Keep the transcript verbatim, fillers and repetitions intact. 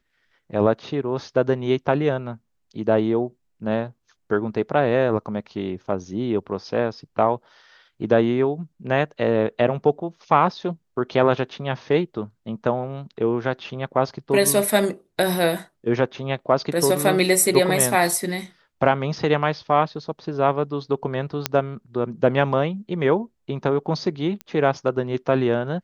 ela tirou cidadania italiana. E daí eu, né, perguntei para ela como é que fazia o processo e tal. E daí eu, né, é, era um pouco fácil, porque ela já tinha feito, então eu já tinha quase que Para sua todos, família. Aham. eu já tinha quase que Para sua todos família os seria mais documentos. fácil, né? Para mim seria mais fácil, eu só precisava dos documentos da, da, da minha mãe e meu, então eu consegui tirar a cidadania italiana